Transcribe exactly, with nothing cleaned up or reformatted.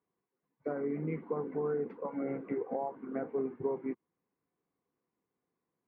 The unincorporated community of Maple Grove is